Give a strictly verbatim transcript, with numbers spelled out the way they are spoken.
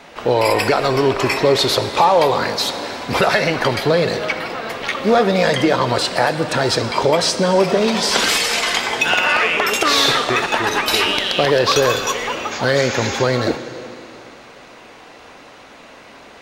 or gotten a little too close to some power lines, but I ain't complaining. You have any idea how much advertising costs nowadays? Like I said, I ain't complaining.